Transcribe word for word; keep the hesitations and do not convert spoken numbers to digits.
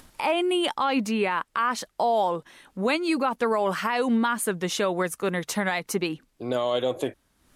any idea at all when you got the role how massive the show was going to turn out to be? No, I don't think